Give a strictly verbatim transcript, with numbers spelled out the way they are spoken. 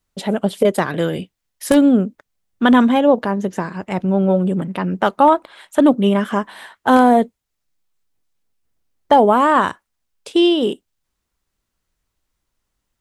ใช้แบบออสเตรเลียจ๋าเลย ซึ่งมันทำให้ระบบการศึกษาแอบงงๆอยู่เหมือนกัน แต่ก็สนุกดีนะคะ เอ่อ แต่ว่าที่